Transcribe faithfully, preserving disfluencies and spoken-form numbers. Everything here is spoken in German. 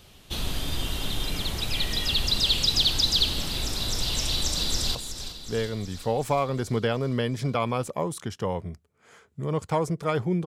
Wären die Vorfahren des modernen Menschen damals ausgestorben. Nur noch dreizehnhundert